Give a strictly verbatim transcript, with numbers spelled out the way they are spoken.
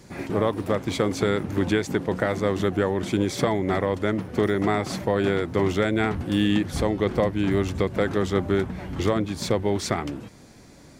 Rok dwa tysiące dwudziesty pokazał, że Białorusini są narodem, który ma swoje dążenia i są gotowi już do tego, żeby rządzić sobą sami.